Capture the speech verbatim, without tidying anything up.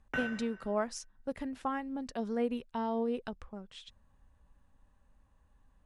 In due course, the confinement of Lady Aoi approached.